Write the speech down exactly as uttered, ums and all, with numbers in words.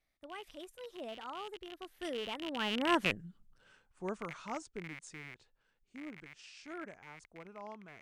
The wife hastily hid all the beautiful food and the wine in the oven. For if her husband had seen it, he would have been sure to ask what it all meant.